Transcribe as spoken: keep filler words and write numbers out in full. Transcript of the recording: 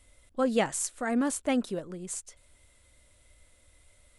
Well, yes, for I must thank you at least.